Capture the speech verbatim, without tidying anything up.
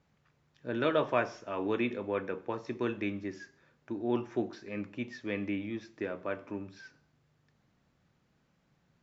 A lot of us are worried about the possible dangers to old folks and kids when they use their bathrooms.